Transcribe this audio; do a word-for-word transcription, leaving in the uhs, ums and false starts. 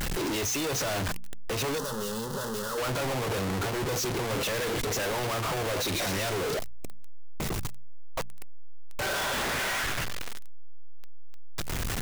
Y sí, o sea, eso que también, también aguanta como tener un carrito así como chévere, que sea como más como para chicanearlo, ¿ya?